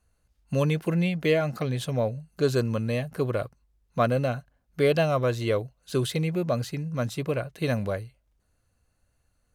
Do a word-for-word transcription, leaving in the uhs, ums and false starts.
मणिपुरनि बे आंखालनि समाव गोजोन मोन्नाया गोब्राब मानोना बे दाङाबाजियाव जौसेनिबो बांसिन मानसिफोरा थैनांबाय।